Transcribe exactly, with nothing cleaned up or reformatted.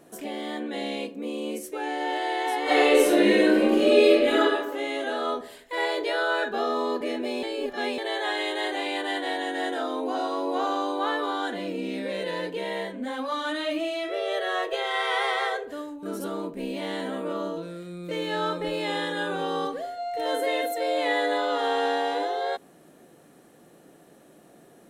Can make me sway, so you can keep your fiddle and your bow. Give me oh, oh, oh, I wanna hear it again. I wanna hear it again. Those old piano roll, the old piano roll, 'cause it's piano.